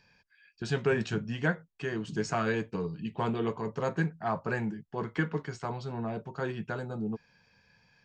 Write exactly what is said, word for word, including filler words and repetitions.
Yo siempre he dicho, diga que usted sabe de todo y cuando lo contraten, aprende. ¿Por qué? Porque estamos en una época digital en donde uno